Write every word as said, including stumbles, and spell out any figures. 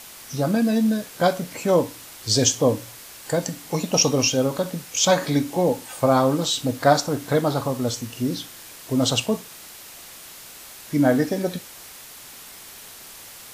Για μένα είναι κάτι πιο ζεστό. Κάτι όχι τόσο δροσερό, κάτι σαν γλυκό φράουλας με κάστρο και κρέμα ζαχαροπλαστικής, που να σας πω την αλήθεια είναι ότι